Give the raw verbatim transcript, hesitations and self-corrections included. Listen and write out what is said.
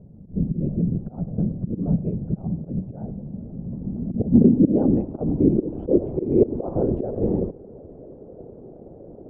देखने के विकास चूल्हा के ग्राम पंचायत दुनिया में अब भी लोग सोच के लिए बाहर जाते हैं।